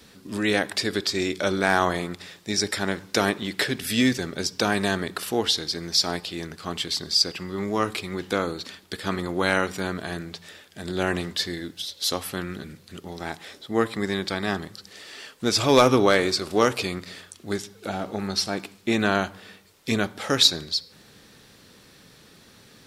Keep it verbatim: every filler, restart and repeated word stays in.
reactivity, allowing, these are kind of, dy- you could view them as dynamic forces in the psyche and the consciousness, et cetera. And we've been working with those, becoming aware of them and and learning to soften and, and all that. So working within a dynamics. There's whole other ways of working with uh, almost like inner inner persons.